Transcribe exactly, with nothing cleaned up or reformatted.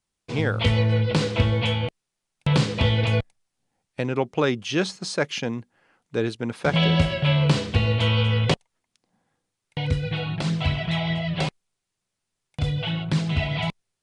here. And it'll play just the section that has been affected.